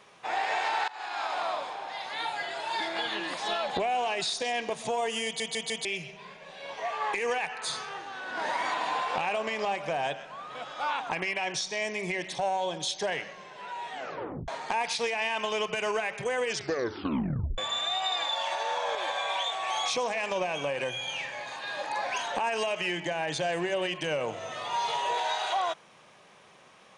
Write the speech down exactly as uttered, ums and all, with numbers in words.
Well, I stand before you to, to, to, to erect. I don't mean like that. I mean, I'm standing here tall and straight. Actually, I am a little bit erect. Where is Beth? She'll handle that later. I love you guys. I really do.